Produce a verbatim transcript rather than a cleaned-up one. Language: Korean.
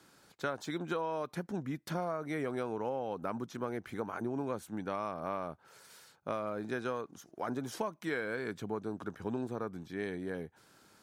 자, 지금 저 태풍 미탁의 영향으로 남부지방에 비가 많이 오는 것 같습니다. 아, 아 이제 저 완전히 수학기에 접어든 그런 벼농사라든지, 예.